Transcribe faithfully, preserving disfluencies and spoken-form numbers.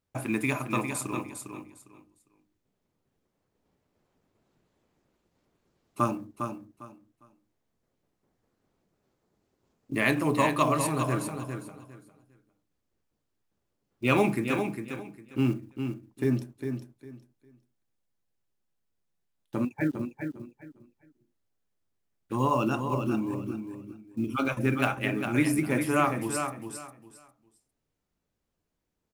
في النتيجة حتى لو خسران. فاهم فاهم فاهم يعني انت متوقع ارسنال هترجع؟ يا ممكن يا ممكن يا ممكن امم امم فهمت فهمت فهمت طب حلو طب حلو طب حلو اه لا برضه ان إن فجأة هترجع، يعني باريس دي كانت فرقة. بص بص